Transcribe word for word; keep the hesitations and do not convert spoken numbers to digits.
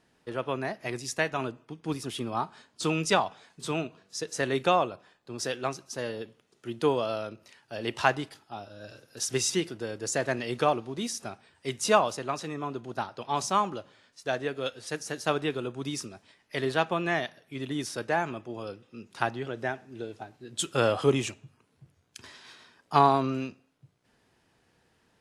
Le japonais existait dans le bouddhisme chinois. Zhongjiao, zhong, c'est l'école, donc c'est plutôt euh, les pratiques euh, spécifiques de, de certaines écoles bouddhistes. Et jiao, c'est l'enseignement de Bouddha. Donc ensemble, c'est-à-dire que ça veut dire que le bouddhisme et les Japonais utilisent ce terme pour euh, traduire le terme le, enfin, euh, religion. Um,